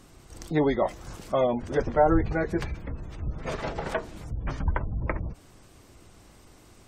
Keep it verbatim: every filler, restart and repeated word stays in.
Here we go. Um, we got the battery connected.